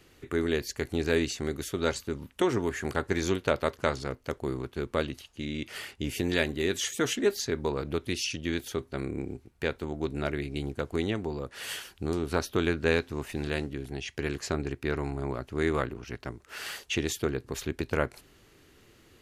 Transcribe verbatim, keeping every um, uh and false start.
появляется как независимое государство, тоже, в общем, как результат отказа от такой вот политики, и, и Финляндия. Это же все Швеция была. До тысяча девятьсот пятого года Норвегии никакой не было. Ну, за сто лет до этого Финляндию, значит, при Александре Первом мы отвоевали уже там через сто лет после Петра